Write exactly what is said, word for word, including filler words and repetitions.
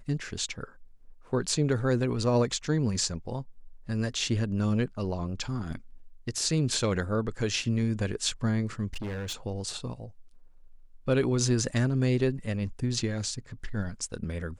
interest her, for it seemed to her that it was all extremely simple, and that she had known it a long time. It seemed so to her because she knew that it sprang from Pierre's whole soul. But it was his animated and enthusiastic appearance that made her